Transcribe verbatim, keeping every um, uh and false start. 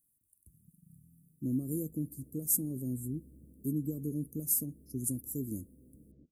Mon mari a conquis Plassans avant vous, et nous garderons Plassans, je vous en préviens.